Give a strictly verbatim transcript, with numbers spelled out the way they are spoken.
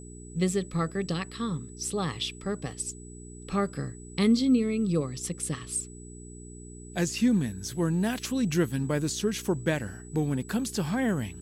Visit parker.com slash purpose. Parker, engineering your success. As humans, we're naturally driven by the search for better. But when it comes to hiring,